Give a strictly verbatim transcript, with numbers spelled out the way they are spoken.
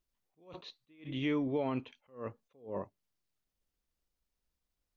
What did you want her for?